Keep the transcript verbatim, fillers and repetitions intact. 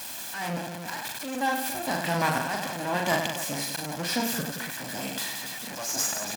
Ein aktiver Förderkamerad erläutert das historische Funkgerät. Was ist ein